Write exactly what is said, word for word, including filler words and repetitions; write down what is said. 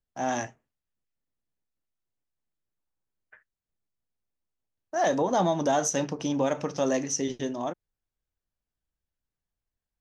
Ah, é, é bom dar uma mudada, sair um pouquinho, embora Porto Alegre seja enorme.